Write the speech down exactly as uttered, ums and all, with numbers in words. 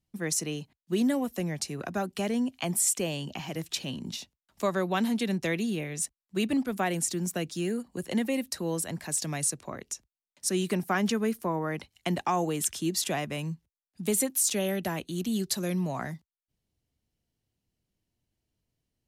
University, we know a thing or two about getting and staying ahead of change. For over one hundred thirty years, we've been providing students like you with innovative tools and customized support, so you can find your way forward and always keep striving. Visit strayer dot e d u to learn more.